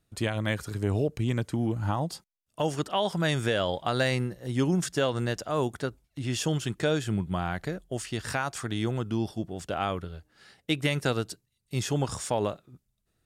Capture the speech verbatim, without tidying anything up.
de jaren negentig weer hop hier naartoe haalt? Over het algemeen wel. Alleen Jeroen vertelde net ook dat je soms een keuze moet maken of je gaat voor de jonge doelgroep of de ouderen. Ik denk dat het in sommige gevallen